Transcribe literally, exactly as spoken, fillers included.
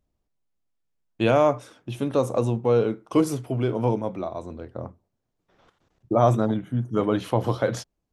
Ja, ich finde das, also, weil größtes Problem einfach immer Blasen, Digga. Blasen an den Füßen, wenn man nicht vorbereitet.